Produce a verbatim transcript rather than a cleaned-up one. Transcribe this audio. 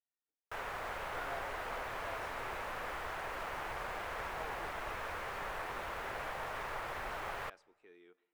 Will kill you.